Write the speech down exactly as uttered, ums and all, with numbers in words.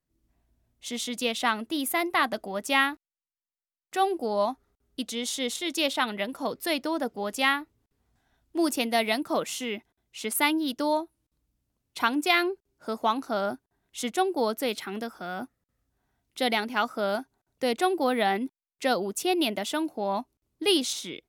是世界上第三大的国家。中国一直是世界上人口最多的国家，目前的人口是十三亿多。长江和黄河是中国最长的河，这两条河对中国人这五千年的生活、历史